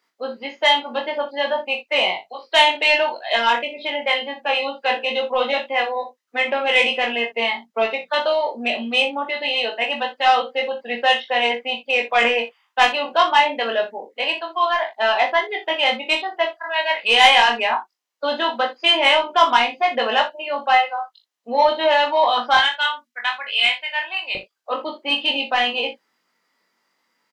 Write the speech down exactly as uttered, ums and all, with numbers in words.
उस जिस टाइम पे बच्चे सबसे ज़्यादा सीखते हैं, उस टाइम पे ये लोग आर्टिफिशियल इंटेलिजेंस का यूज़ करके जो प्रोजेक्ट है वो मिनटों में रेडी कर लेते हैं। प्रोजेक्ट का तो मे मेन मोटिव तो यही होता है कि बच्चा उससे कुछ रिसर्च करे, सीखे, पढ़े ताकि उनका माइंड डेवलप हो। लेकिन तुमको अगर अ, ऐसा नहीं लगता कि एजुकेशन सेक्टर में अगर एआई आ गया, तो जो बच्चे हैं उनका माइंडसेट डेवलप नहीं हो पाएगा। वो जो है वो अ, सारा काम फटाफट एआई से कर लेंगे और कुछ सीख ही नहीं पाएँगे।